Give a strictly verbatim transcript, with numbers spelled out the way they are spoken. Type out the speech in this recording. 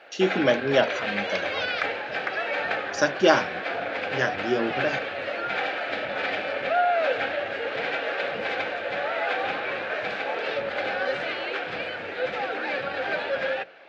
ที่คุณ Mac อยากทำในแต่ละวันสักอย่างอย่างเดียวก็ได้